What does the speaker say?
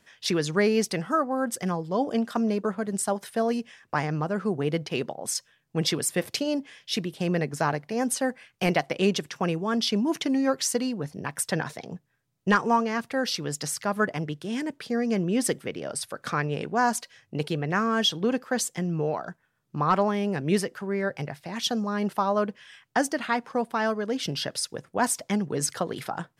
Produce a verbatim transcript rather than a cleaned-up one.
She was raised, in her words, in a low-income neighborhood in South Philly by a mother who waited tables. When she was fifteen, she became an exotic dancer, and at the age of twenty-one, she moved to New York City with next to nothing. Not long after, she was discovered and began appearing in music videos for Kanye West, Nicki Minaj, Ludacris, and more. Modeling, a music career, and a fashion line followed, as did high-profile relationships with West and Wiz Khalifa.